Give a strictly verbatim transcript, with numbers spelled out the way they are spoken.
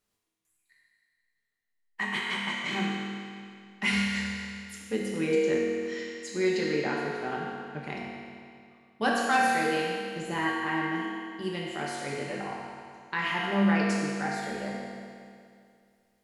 It's weird to it's weird to read off your phone. Okay. What's frustrating is that I'm even frustrated at all. I have no right to be frustrated.